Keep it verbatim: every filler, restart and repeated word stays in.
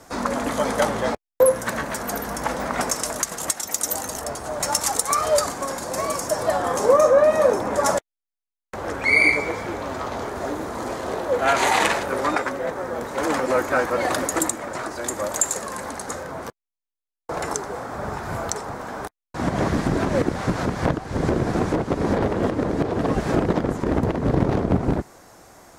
Okay, but it's